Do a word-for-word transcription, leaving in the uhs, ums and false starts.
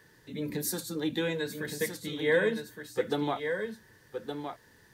We've been consistently doing this for sixty years, but the